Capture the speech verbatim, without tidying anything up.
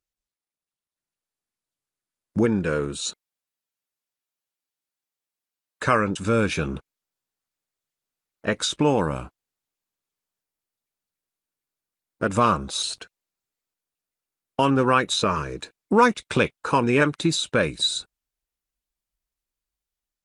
Windows. Current version. Explorer. Advanced. On the right side, right-click on the empty space.